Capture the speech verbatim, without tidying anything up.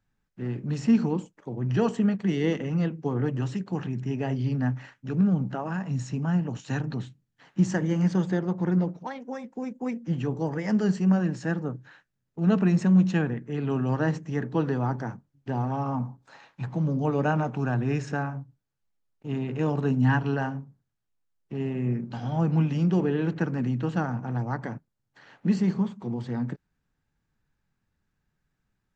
Eh, mis hijos, como yo sí me crié en el pueblo, yo sí corrí de gallina, yo me montaba encima de los cerdos y salían esos cerdos corriendo, cuy, cuy, cuy, cuy, y yo corriendo encima del cerdo. Una experiencia muy chévere, el olor a estiércol de vaca, ya es como un olor a naturaleza, eh, eh, ordeñarla, eh, no, es muy lindo ver los terneritos a, a la vaca. Mis hijos, como se han